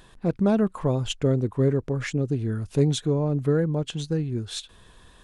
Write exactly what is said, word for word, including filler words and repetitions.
At Manor Cross, during the greater portion of the year, things go on very much as they used.